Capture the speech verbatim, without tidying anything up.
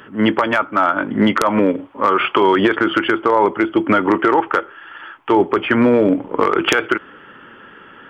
Непонятно никому, что если существовала преступная группировка, то почему часть